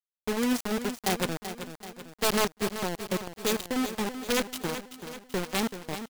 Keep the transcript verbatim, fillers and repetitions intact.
evidence that has become education and culture to eventually